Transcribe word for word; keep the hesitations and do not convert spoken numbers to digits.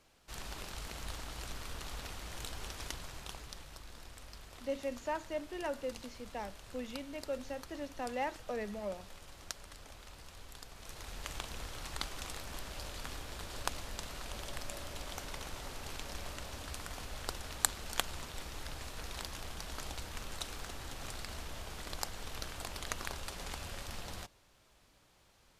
Defensar sempre l'autenticitat, fugint de conceptes establerts o de moda.